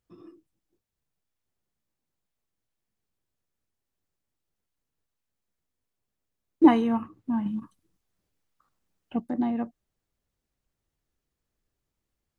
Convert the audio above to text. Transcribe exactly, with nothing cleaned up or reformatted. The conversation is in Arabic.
ايوه ايوه. ربنا يا رب.